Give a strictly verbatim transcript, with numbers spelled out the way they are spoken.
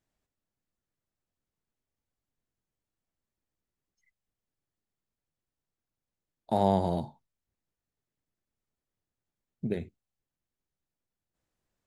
어, 네.